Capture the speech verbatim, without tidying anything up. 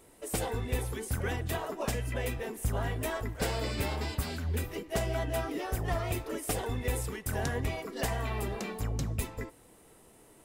So yes, we spread our words, make them smile and frown. With the day I know your night, we sound yes, we turn it loud.